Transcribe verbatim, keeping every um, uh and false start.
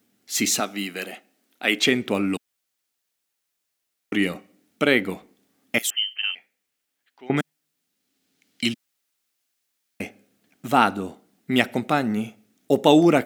Si sa vivere. Hai cento all'ora. Prego. È su come? Il Vado. Mi accompagni? Ho paura che